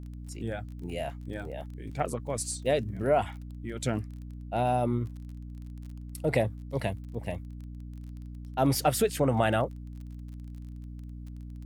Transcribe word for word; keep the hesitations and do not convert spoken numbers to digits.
See? Yeah. Yeah. Yeah. Yeah. It has a cost. Yeah, yeah. Bruh. Your turn. Um. Okay. Okay. Okay. I'm. I've switched one of mine out.